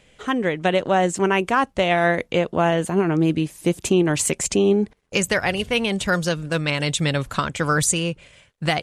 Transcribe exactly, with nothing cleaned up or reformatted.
one hundred, but it was, when I got there, it was, I don't know, maybe fifteen or sixteen. Is there anything in terms of the management of controversy that